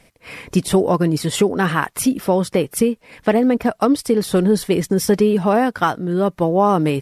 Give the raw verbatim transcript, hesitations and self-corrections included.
De to organisationer har ti forslag til, hvordan man kan omstille sundhedsvæsenet, så det i højere grad møder borgere med